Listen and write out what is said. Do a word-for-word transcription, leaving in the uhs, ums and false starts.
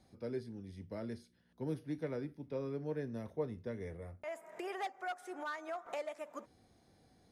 estatales y municipales, como explica la diputada de Morena, Juanita Guerra. A partir del próximo año, el Ejecutivo